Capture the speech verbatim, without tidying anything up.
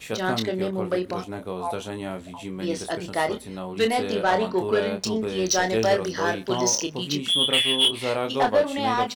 जांच करने Mumbai zdarzenia widzimy niebezpieczne sytuacje na ulicy, awanturę, próby siedzenia broni, to powinniśmy od razu zareagować. Najlepszym